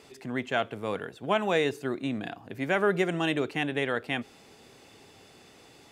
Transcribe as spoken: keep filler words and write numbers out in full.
can reach out to voters. One way is through email. If you've ever given money to a candidate or a campaign,